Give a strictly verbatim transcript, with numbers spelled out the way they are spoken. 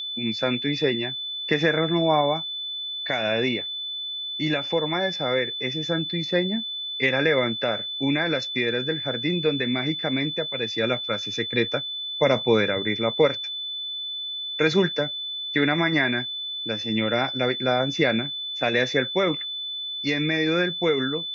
un santo y seña que se renovaba cada día. Y la forma de saber ese santo y seña era levantar una de las piedras del jardín donde mágicamente aparecía la frase secreta para poder abrir la puerta. Resulta que una mañana la señora, la, la anciana, sale hacia el pueblo y en medio del pueblo